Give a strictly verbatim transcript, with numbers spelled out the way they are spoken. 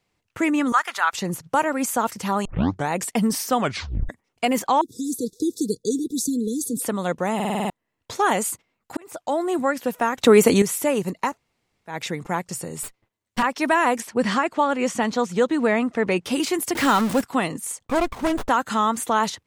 premium luggage options, buttery soft Italian bags, and so much more. And is all priced at fifty to eighty percent less than similar brands. Plus, Quince only works with factories that use safe and ethical manufacturing practices. Pack your bags with high-quality essentials you'll be wearing for vacations to come with Quince. Go to quince.com slash